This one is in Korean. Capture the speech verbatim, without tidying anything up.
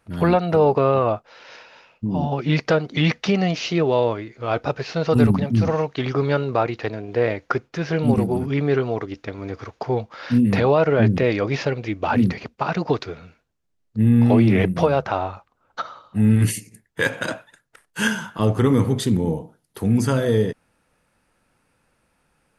음, 폴란드어가 음, 어, 일단 읽기는 쉬워. 이거 알파벳 순서대로 음, 그냥 음, 쭈루룩 읽으면 말이 되는데 그 뜻을 모르고 음, 의미를 모르기 때문에 그렇고 음, 대화를 할 음, 때 여기 사람들이 말이 음, 되게 빠르거든. 거의 래퍼야 음, 다. 음. 아, 그러면 혹시 뭐, 동사의